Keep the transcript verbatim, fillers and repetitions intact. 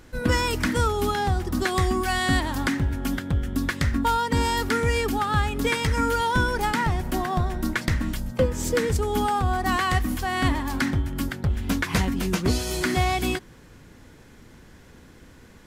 Make the world go round. On every winding road I've walked, this is what I've found. Have you written